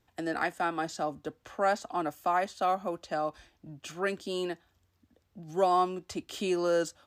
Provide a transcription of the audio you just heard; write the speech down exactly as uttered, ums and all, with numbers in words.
And then I found myself depressed on a five-star hotel, drinking rum, tequilas